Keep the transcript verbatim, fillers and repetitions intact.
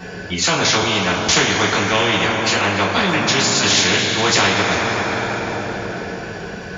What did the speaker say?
以上的收益呢，这里会更高一点，是按照百分之四十多加一个百分。